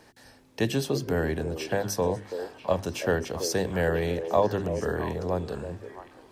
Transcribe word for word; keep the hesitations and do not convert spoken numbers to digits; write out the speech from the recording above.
Digges was buried in the chancel of the church of Saint Mary, Aldermanbury, London.